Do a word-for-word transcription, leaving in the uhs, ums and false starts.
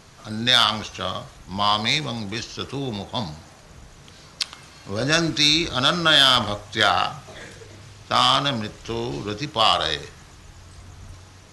अन्यांश्च मामेवं विश्वतो मुखम भजन्ति अनन्या भक्त्या तान मृत्यु रतिपारये।